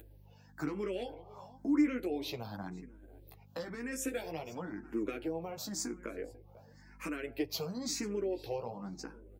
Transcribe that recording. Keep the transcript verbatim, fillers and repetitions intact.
그러므로 우리를 도우시는 하나님, 에베네셀의 하나님을 누가 경험할 수 있을까요? 하나님께 전심으로 돌아오는 자,